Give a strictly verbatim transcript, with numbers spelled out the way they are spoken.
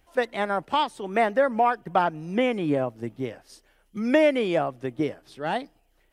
and an apostle, man, they're marked by many of the gifts. Many of the gifts, right?